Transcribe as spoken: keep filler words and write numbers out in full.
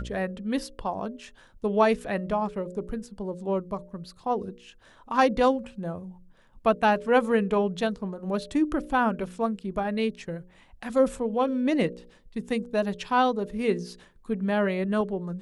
and Miss Podge, the wife and daughter of the principal of Lord Buckram's College, I don't know, but that reverend old gentleman was too profound a flunkey by nature ever for one minute to think that a child of his could marry a nobleman